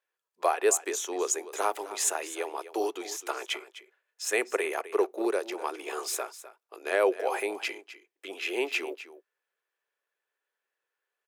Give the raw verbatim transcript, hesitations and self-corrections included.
Várias pessoas entravam e saíam a todo instante, sempre à procura de uma aliança, anel, corrente, pingente ou